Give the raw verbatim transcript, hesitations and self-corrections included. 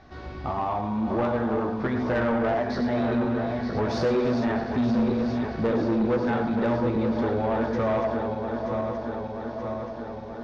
Um, whether we're pre-faro vaccinating or saving that feed that we would not be dumping into a water trough.